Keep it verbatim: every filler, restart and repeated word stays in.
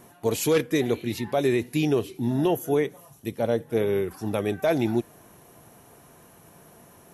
Por suerte, en los principales destinos no fue de carácter fundamental, ni mucho.